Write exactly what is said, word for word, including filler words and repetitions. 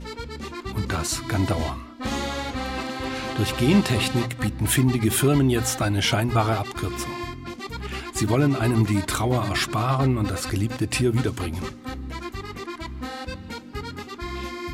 Und das kann dauern. Durch Gentechnik bieten findige Firmen jetzt eine scheinbare Abkürzung. Sie wollen einem die Trauer ersparen und das geliebte Tier wiederbringen.